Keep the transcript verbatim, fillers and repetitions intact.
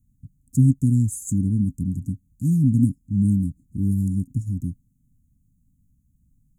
ꯆꯍꯤ ꯇꯔꯥ ꯁꯨꯔꯕ ꯃꯇꯝꯗꯗꯤ ꯑꯌꯥꯝꯕꯅ ꯃꯣꯏꯅ ꯂꯥꯏ ꯌꯦꯛꯄ ꯍꯩꯔꯦ꯫